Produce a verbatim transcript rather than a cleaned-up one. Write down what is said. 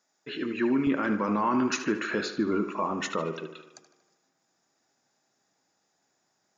Im Juni ein Bananensplit-Festival veranstaltet.